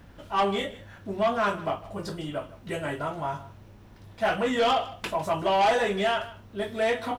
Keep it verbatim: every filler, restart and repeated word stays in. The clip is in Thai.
เอางี้มึงว่างานแบบควรจะมีแบบยังไงบ้างวะแขกไม่เยอะสองสามร้อยอะไรเงี้ยเล็กๆครับ